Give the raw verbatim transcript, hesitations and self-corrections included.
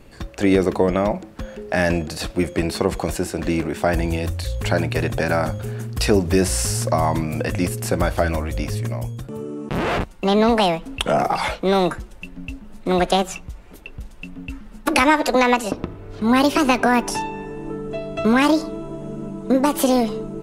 three years ago now, and we've been sort of consistently refining it, trying to get it better till this um, at least semi-final release, you know. Ah. Nunga. Nunga tete. Gama kuti kunamati. Mwari Father God. Mwari. Mbatsiriwe.